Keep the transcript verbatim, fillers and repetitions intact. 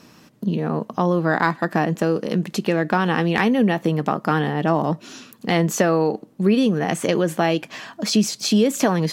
you know, all over Africa. And so in particular, Ghana, I mean, I know nothing about Ghana at all. And so reading this, it was like, she, she is telling